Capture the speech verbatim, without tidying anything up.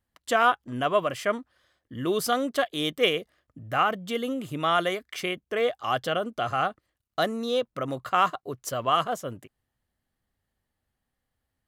च नववर्षं, लूसूङ्ग् च एते दार्जिलिङ्ग्हिमालयक्षेत्रे आचरन्तः अन्ये प्रमुखाः उत्सवाः सन्ति।